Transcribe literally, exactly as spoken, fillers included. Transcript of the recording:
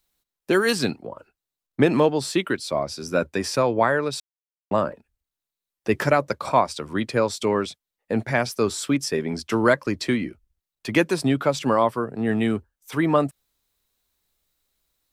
There isn't one. Mint Mobile's secret sauce is that they sell wireless online. They cut out the cost of retail stores and pass those sweet savings directly to you. To get this new customer offer and your new three-month